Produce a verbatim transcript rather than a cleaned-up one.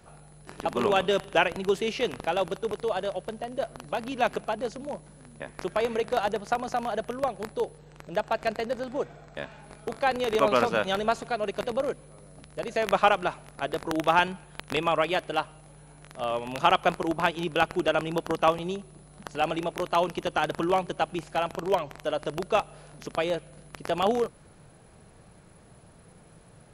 tak perlu ada direct negotiation. Kalau betul-betul ada open tender, bagilah kepada semua. Ya. Supaya mereka ada sama-sama ada peluang untuk mendapatkan tender tersebut. Ya. Bukannya dia langsung, yang dimasukkan oleh Ketua Berut. Jadi saya berharaplah ada perubahan. Memang rakyat telah uh, mengharapkan perubahan ini berlaku dalam lima puluh tahun ini. Selama lima puluh tahun kita tak ada peluang, tetapi sekarang peluang telah terbuka supaya kita mahu